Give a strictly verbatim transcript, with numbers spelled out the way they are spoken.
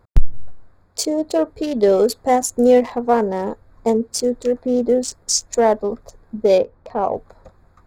Two torpedoes passed near Havana and two torpedoes straddled the Calpe.